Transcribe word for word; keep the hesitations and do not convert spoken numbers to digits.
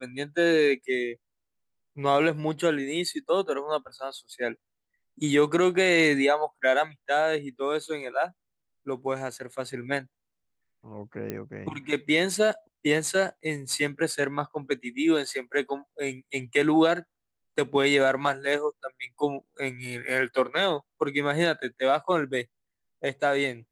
independiente de que no hables mucho al inicio y todo, tú eres una persona social. Y yo creo que, digamos, crear amistades y todo eso en el A lo puedes hacer fácilmente. Ok, ok. Porque piensa, piensa en siempre ser más competitivo, en siempre com- en, en qué lugar te puede llevar más lejos también como en, el en el torneo. Porque imagínate, te vas con el B, está bien,